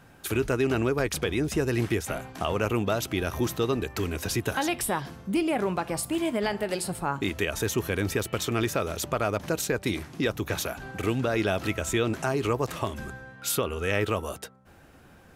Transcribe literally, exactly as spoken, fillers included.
Disfruta de una nueva experiencia de limpieza. Ahora Rumba aspira justo donde tú necesitas. Alexa, dile a Rumba que aspire delante del sofá. Y te hace sugerencias personalizadas para adaptarse a ti y a tu casa. Rumba y la aplicación iRobot Home. Solo de iRobot.